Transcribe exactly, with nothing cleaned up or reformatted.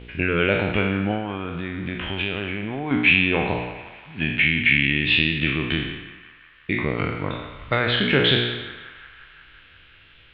l'accompagnement euh, des, des projets régionaux, et puis encore, et puis, puis essayer de développer. Et quoi, voilà. Ah, est-ce que tu acceptes ?